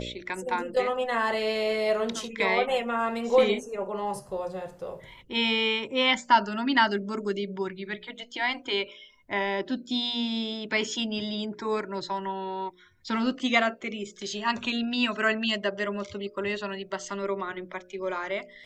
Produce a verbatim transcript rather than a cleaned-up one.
il Ho sentito cantante? nominare Ok, Ronciglione, ma Mengoni sì. sì, lo conosco, certo. E, e è stato nominato il Borgo dei Borghi perché oggettivamente eh, tutti i paesini lì intorno sono, sono tutti caratteristici, anche il mio, però il mio è davvero molto piccolo, io sono di Bassano Romano in particolare.